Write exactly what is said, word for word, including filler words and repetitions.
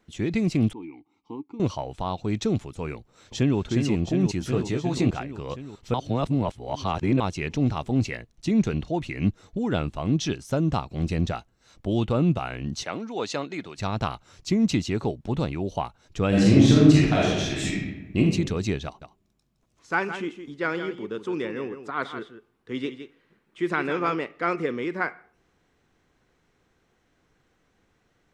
决定性作用和更好发挥政府作用，深入推进供给侧结构性改革，发红风佛哈雷纳解重大风险，精准脱贫、污染防治三大攻坚战，补短板、强弱项力度加大，经济结构不断优化，转型升级态势持续。宁吉喆介绍，三区一降一补的重点任务扎实推进。去产能方面，钢铁、煤炭